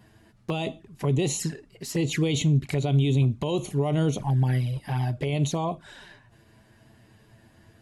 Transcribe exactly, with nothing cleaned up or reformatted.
But for this situation, because I'm using both runners on my uh, bandsaw,